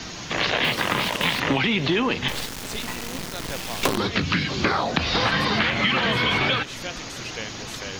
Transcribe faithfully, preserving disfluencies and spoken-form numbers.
What are you doing? Let the beat down.